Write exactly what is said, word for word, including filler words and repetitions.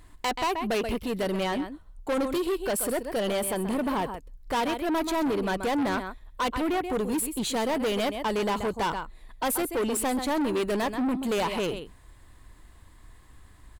APEC बैठकीदरम्यान कोणतीही कसरत करण्यासंदर्भात कार्यक्रमाच्या निर्मात्यांना आठवड्यापूर्वीच इशारा देण्यात आलेला होता, असे पोलिसांच्या निवेदनात म्हटले आहे.